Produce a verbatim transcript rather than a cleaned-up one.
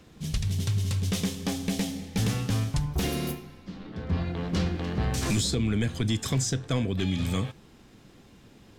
Nous sommes le mercredi trente septembre deux mille vingt.